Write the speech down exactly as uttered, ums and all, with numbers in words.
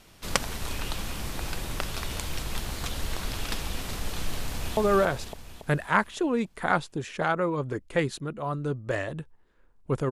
all the rest, and actually cast the shadow of the casement on the bed with a